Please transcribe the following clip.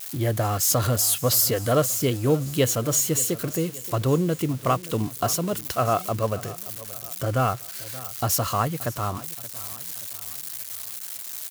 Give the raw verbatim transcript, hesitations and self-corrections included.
यदा सः स्वस्य दलस्य योग्यसदस्यस्य कृते पदोन्नतिं प्राप्तुम् असमर्थः अभवत् तदा असहायकताम्